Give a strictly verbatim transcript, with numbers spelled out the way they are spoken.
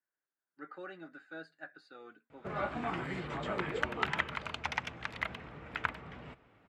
Recording of the first episode of...